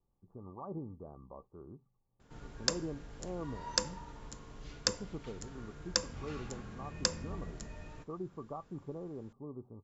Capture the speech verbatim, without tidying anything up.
In writing Dam Busters, the Canadian airmen participated in the secret raid against Nazi Germany. Thirty forgotten Canadians flew this